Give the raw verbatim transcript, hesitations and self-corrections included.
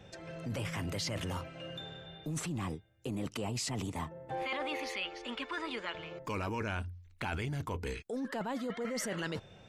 dejan de serlo. Un final en el que hay salida. cero dieciséis, ¿en qué puedo ayudarle? Colabora Cadena COPE. Un caballo puede ser la mejor.